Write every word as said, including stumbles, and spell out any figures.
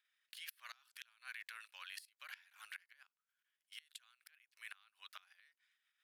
کی فراخ دلانہ return policy پر حیران رہ گیا۔ یہ جان کر اطمینان ہوتا ہے